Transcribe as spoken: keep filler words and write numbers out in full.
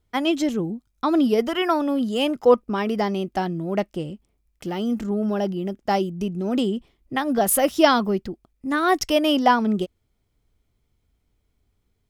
ಮ್ಯಾನೇಜರ್ರು ಅವ್ನ್ ಎದುರಿನೋನು ಏನ್ ಕೋಟ್ ಮಾಡಿದಾನೇಂತ ನೋಡಕ್ಕೆ ಕ್ಲೈಂಟ್ ರೂಮ್ ಒಳಗ್ ಇಣುಕ್ತಾ ಇದ್ದಿದ್ನೋಡಿ ನಂಗ್ ಅಸಹ್ಯ ಆಗೋಯ್ತು, ನಾಚ್ಕೆನೇ ಇಲ್ಲ ಅವ್ನಿಗೆ.